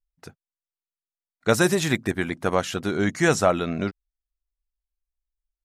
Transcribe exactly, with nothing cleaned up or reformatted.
Gazetecilikle birlikte başladığı öykü yazarlığının